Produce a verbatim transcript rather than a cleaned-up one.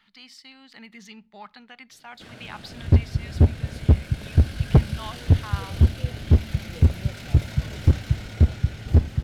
issues, and it is important that it starts with the absolute issues because you, you, you cannot have